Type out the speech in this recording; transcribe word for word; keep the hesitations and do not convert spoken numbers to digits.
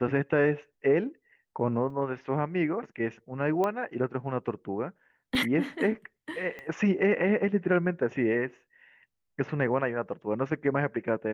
Entonces esta es él con uno de sus amigos, que es una iguana y el otro es una tortuga. Y es, es eh, sí, es, es- es literalmente así, es, es una iguana y una tortuga. No sé qué más explicarte.